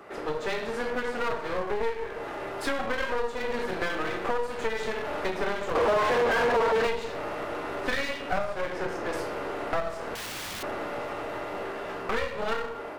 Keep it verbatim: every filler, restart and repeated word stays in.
But changes in personality or behavior. Two, minimal changes in memory, concentration, intellectual function, and coordination. Three, abstract is absent. Grade one.